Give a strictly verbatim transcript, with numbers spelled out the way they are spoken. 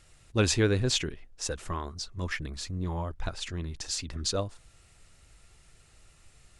"Let us hear the history," said Franz, motioning Signor Pastrini to seat himself.